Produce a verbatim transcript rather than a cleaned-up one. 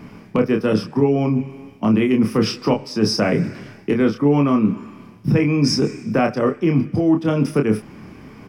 but it has grown on the infrastructure side. It has grown on things that are important for the